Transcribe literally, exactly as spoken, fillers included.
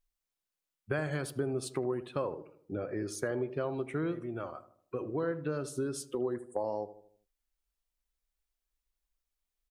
That has been the story told. Now, is Sammy telling the truth? Maybe not. But where does this story fall